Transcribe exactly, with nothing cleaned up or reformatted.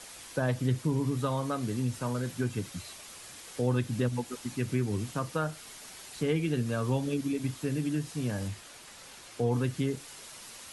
Belki de kurulduğu zamandan beri insanlar hep göç etmiş. Oradaki demografik yapıyı bozmuş. Hatta şeye gidelim ya, Roma'yı bile bittiğini bilirsin yani. Oradaki